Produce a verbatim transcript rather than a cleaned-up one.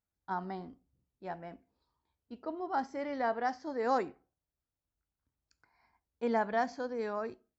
Amén y amén. ¿Y cómo va a ser el abrazo de hoy? El abrazo de hoy